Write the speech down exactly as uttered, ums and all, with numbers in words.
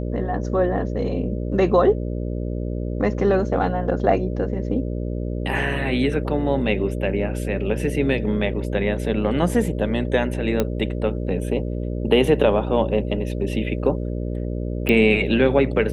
de las bolas de, de gol. Ves que luego se van a los laguitos y así. Ah, y eso como me gustaría hacerlo. Ese sí me, me gustaría hacerlo. No sé si también te han salido TikTok de ese, de ese trabajo en, en específico, que luego hay personas